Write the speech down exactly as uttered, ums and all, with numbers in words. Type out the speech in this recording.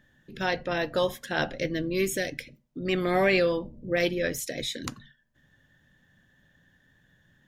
occupied by a golf club and the Music Memorial radio station.